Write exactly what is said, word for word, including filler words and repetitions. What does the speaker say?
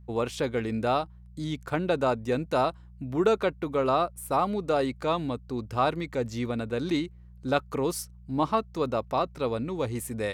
ವರ್ಷಗಳಿಂದ, ಈ ಖಂಡದಾದ್ಯಂತ ಬುಡಕಟ್ಟುಗಳ ಸಾಮುದಾಯಿಕ ಮತ್ತು ಧಾರ್ಮಿಕ ಜೀವನದಲ್ಲಿ ಲಕ್ರೊಸ್ಸ್ ಮಹತ್ವದ ಪಾತ್ರವನ್ನು ವಹಿಸಿದೆ.